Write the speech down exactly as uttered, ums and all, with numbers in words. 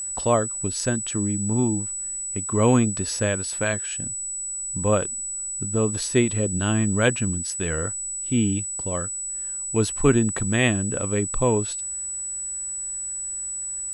Clark was sent to remove a growing dissatisfaction. But, though the state had nine regiments there, he, Clark, was put in command of a post